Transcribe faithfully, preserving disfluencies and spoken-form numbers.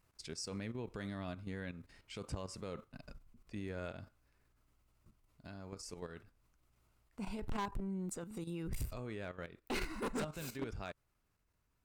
So maybe we'll bring her on here and she'll tell us about the uh, uh, what's the word? The hip happenings of the youth. Oh yeah, right. Something to do with high.